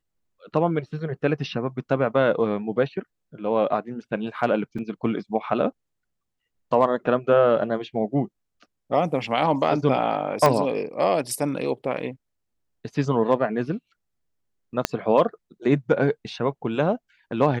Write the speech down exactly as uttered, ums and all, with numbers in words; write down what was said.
طبعا من السيزون الثالث الشباب بتتابع بقى آه، مباشر، اللي هو قاعدين مستنيين الحلقه اللي بتنزل كل اسبوع حلقه. طبعا الكلام ده انا مش موجود. اه انت مش معاهم بقى انت. السيزون سيزون. اه اه تستنى ايه وبتاع ايه؟ السيزون الرابع نزل، نفس الحوار. لقيت بقى الشباب كلها اللي هو